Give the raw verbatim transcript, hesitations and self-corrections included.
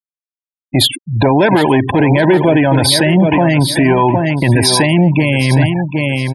He's deliberately putting everybody on the same playing field in the same game